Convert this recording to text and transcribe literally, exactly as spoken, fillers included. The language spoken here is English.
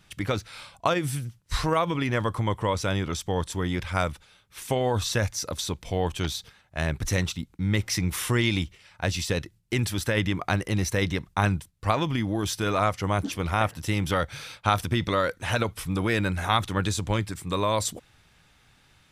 Because I've probably never come across any other sports where you'd have four sets of supporters and um, potentially mixing freely, as you said, into a stadium and in a stadium, and probably worse still after a match when half the teams are, half the people are head up from the win and half of them are disappointed from the loss.